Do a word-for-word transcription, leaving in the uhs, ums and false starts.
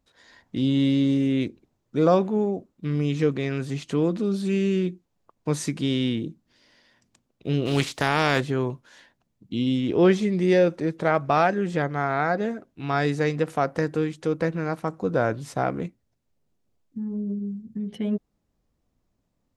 E logo me joguei nos estudos e consegui um, um estágio. E hoje em dia eu eu trabalho já na área, mas ainda fa- até tô- estou terminando a faculdade, sabe? Hum, entendi.